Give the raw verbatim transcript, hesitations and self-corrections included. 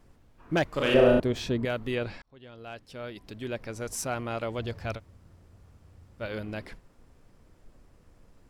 Mekkora jelentőséggel bír, hogyan látja itt a gyülekezet számára, vagy akár be önnek?